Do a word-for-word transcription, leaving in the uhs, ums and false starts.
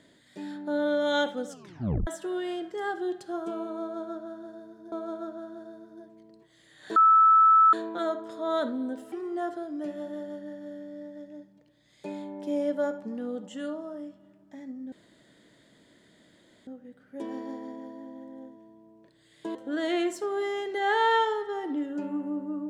A lot was cast we never talked upon the f- never met, gave up no joy and no, no regret. Place we never knew.